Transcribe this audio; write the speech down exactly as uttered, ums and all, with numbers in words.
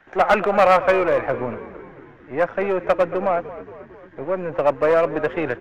يطلع لكم مرة خيو لا يلحقونه يا خيو التقدمات يقول نتغبى يا رب دخيلك.